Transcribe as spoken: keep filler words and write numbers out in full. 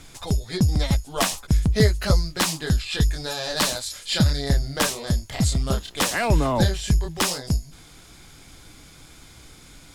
Cole hitting that rock. Here come Bender shaking that ass, shiny and metal and passing much gas. Hell no. They're super boring.